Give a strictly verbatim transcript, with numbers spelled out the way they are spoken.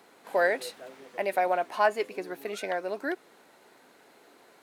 chord. And if I want to pause it because we're finishing our little group,